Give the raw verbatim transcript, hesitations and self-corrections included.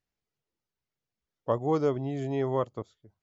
погода в нижневартовске